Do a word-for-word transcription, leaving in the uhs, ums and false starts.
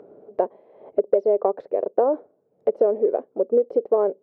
että, että pesee kaksi kertaa, että se on hyvä. Mutta nyt sit vaan